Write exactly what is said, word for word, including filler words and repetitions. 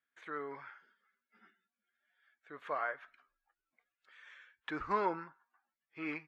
through, through five, to whom he